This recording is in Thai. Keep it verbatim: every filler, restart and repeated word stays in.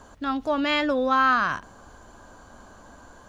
น้องกลัวแม่รู้ว่า